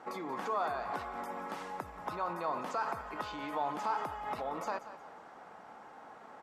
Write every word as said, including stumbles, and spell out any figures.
九转娘娘寨，去旺财，旺财。